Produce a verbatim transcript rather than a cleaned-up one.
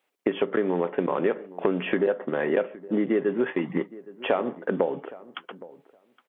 Il suo primo matrimonio, con Juliette Meyer, gli diede due figli, Chan e Bode.